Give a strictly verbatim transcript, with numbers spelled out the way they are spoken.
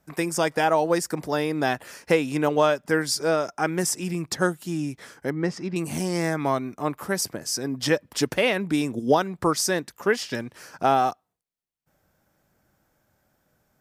and things like that always complain that, hey, you know what, there's uh, I miss eating turkey, I miss eating ham on, on Christmas. And J- Japan, being one percent Christian, uh,